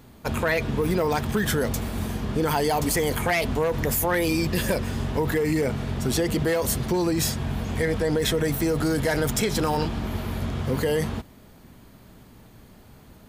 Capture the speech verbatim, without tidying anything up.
A crack, bro, you know, like a pre-trip. You know how y'all be saying crack, broke, afraid. Okay, yeah. So shake your belts and pulleys, everything, make sure they feel good, got enough tension on them. Okay.